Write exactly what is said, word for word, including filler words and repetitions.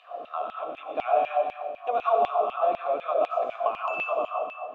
點解咧？因為歐後咧佢有呢個特性係慢速。